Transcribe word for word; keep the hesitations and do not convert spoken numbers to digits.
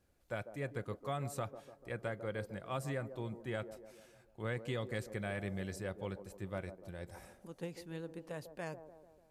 Tää, tietääkö kansa, tietääkö edes ne asiantuntijat, kun hekin on keskenään erimielisiä ja poliittisesti värittyneitä. Mutta eikö meillä pitäisi päättää?